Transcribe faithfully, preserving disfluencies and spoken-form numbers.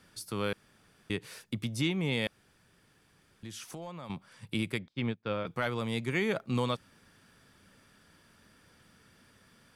эпидемии лишь фоном и какими-то правилами игры, но на